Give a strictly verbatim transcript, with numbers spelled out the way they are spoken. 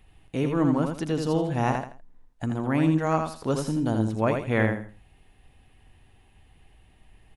Abram lifted his old hat, and the raindrops glistened on his white hair.